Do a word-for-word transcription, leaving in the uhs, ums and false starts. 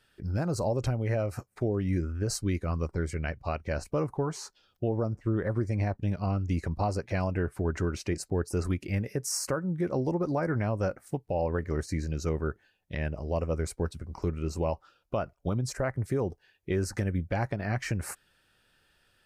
And that is all the time we have for you this week on the Thursday Night Podcast. But of course, we'll run through everything happening on the composite calendar for Georgia State sports this week. And it's starting to get a little bit lighter now that football regular season is over and a lot of other sports have been included as well. But women's track and field is going to be back in action